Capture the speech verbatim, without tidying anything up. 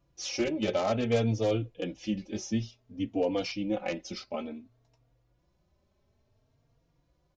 schön gerade werden soll, empfiehlt es sich, die Bohrmaschine einzuspannen.